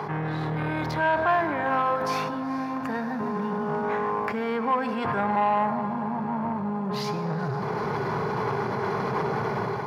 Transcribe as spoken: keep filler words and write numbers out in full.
是这般柔情的你，给我一个梦想。